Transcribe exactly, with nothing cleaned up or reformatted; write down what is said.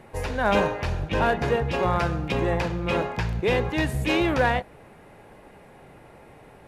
Now I dip on them. Can't you see right?